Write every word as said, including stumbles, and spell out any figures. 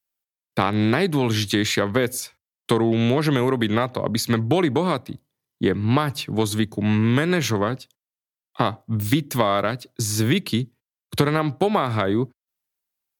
tá najdôležitejšia vec, ktorú môžeme urobiť na to, aby sme boli bohatí, je mať vo zvyku manažovať a vytvárať zvyky, ktoré nám pomáhajú